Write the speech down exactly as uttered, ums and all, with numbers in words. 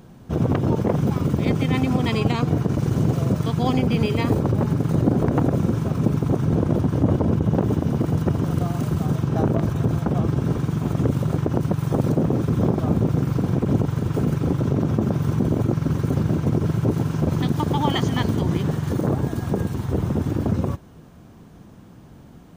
Ayan, tinanim muna nila. Kukunin din nila.